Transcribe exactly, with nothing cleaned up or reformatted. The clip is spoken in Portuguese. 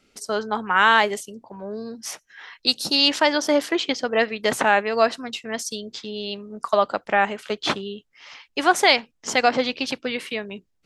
pessoas normais, assim, comuns, e que faz você refletir sobre a vida, sabe? Eu gosto muito de filme assim, que me coloca pra refletir. E você? Você gosta de que tipo de filme?